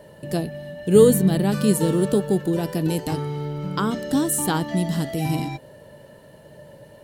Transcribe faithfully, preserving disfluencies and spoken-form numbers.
कर रोजमर्रा की जरूरतों को पूरा करने तक आपका साथ निभाते हैं।